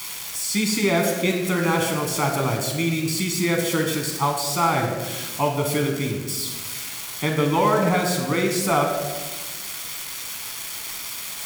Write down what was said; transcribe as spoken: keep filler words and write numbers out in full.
C C F international satellites, meaning C C F churches outside of the Philippines. And the Lord has raised up